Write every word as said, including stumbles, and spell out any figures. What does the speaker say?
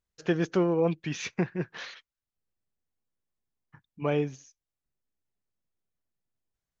ter visto One Piece. Mas